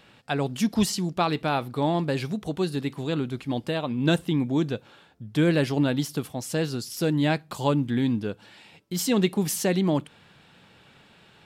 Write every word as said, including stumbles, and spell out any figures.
Alors du coup, si vous ne parlez pas afghan, ben, je vous propose de découvrir le documentaire Nothing Wood de la journaliste française Sonia Kronlund. Ici, on découvre Salim en...